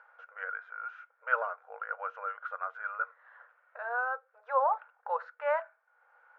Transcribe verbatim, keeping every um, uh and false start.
Mielisyys, melankolia voisi olla yksi sana sille. Öö, joo, koskee.